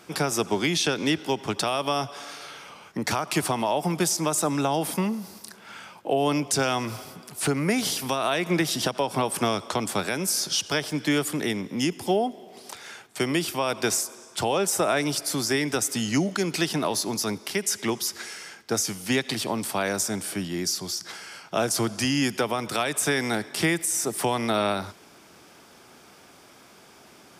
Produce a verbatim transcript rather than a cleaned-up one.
Saporizhzhia, Dnipro, Poltawa. In Kharkiv haben wir auch ein bisschen was am Laufen. Und ähm, für mich war eigentlich, ich habe auch auf einer Konferenz sprechen dürfen in Dnipro. Für mich war das Tollste eigentlich zu sehen, dass die Jugendlichen aus unseren Kids-Clubs, dass sie wirklich on fire sind für Jesus. Also die, da waren dreizehn Kids von äh,